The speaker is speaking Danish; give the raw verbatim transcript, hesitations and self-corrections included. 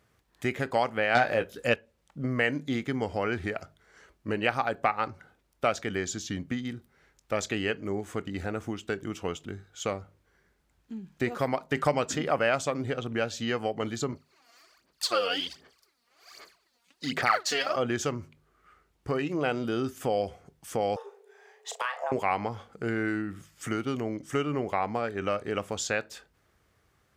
Det kan godt være, at, at man ikke må holde her, men jeg har et barn, der skal læse sin bil, der skal hjem nu, fordi han er fuldstændig utrøstelig. Så mm. det, kommer, det kommer til at være sådan her, som jeg siger, hvor man ligesom træder i, i karakter og ligesom på en eller anden led får, får sprængt nogle rammer, øh, flyttet, nogle, flyttet nogle rammer, eller, eller får sat